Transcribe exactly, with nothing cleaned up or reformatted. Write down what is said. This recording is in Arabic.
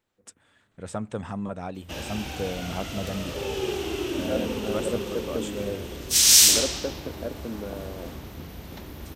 رسمت محمد علي، رسمت مهاتما جاندي. آه، كنت انا برسم جربت برضه ارسم جربت ارسم ارسم